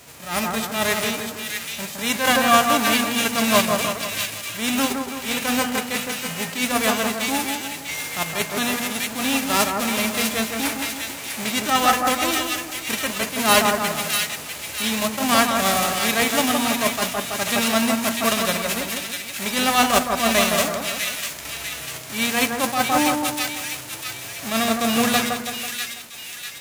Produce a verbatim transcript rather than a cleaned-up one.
రామకృష్ణారెడ్డి, శ్రీధర్ అనే వాళ్ళు మెయిన్ కీలకంగా ఉన్నారు. వీళ్ళు కీలకంగా క్రికెట్ బుకీగా వ్యవహరిస్తూ ఆ బెట్స్ అనేవి తీసుకుని రాసుకొని మెయింటైన్ చేస్తూ మిగతా వారితో క్రికెట్ బెట్టింగ్ ఆడిస్తున్నారు. ఈ మొత్తం ఈ రైట్లో మనం ఒక పద్దెనిమిది మందిని పట్టుకోవడం జరిగింది. మిగిలిన వాళ్ళు అప్రమత్తం అయినారు. ఈ రైట్తో పాటు మనం ఒక మూడు లక్షల